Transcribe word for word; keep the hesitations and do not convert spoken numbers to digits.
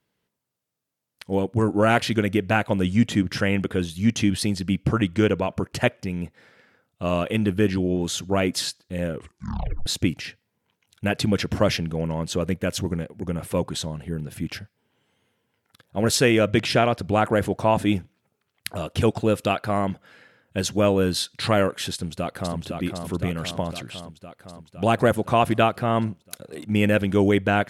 Well, we're we're actually going to get back on the YouTube train because YouTube seems to be pretty good about protecting uh, individuals' rights, uh, speech. Not too much oppression going on, so I think that's what we're gonna we're gonna focus on here in the future. I want to say a big shout out to Black Rifle Coffee, uh, Killcliff dot com, as well as Triarch Systems dot com to be, for being our sponsors. Black Rifle Coffee dot com. Me and Evan go way back.